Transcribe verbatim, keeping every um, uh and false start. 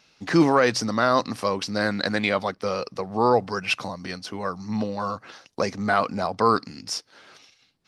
Vancouverites and the mountain folks, and then and then you have like the the rural British Columbians who are more like mountain Albertans.